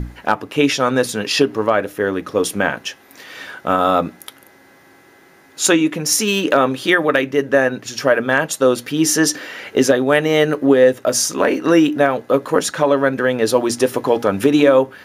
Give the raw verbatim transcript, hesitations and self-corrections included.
application on this, and it should provide a fairly close match. Um, So you can see um, here what I did then to try to match those pieces is I went in with a slightly, now of course color rendering is always difficult on video,